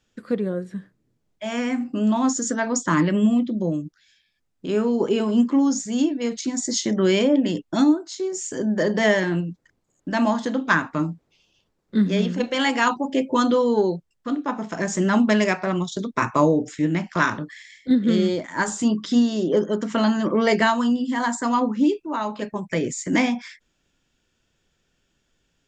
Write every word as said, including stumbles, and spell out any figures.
Tô curiosa. É, nossa, você vai gostar, ele é muito bom. Eu, eu, inclusive, eu tinha assistido ele antes da, da, da morte do Papa. E aí foi Uhum. bem legal porque quando, quando o Papa, fa- assim, não bem legal pela morte do Papa, óbvio, né? Claro. Uhum. É, assim que eu estou falando o legal em relação ao ritual que acontece, né?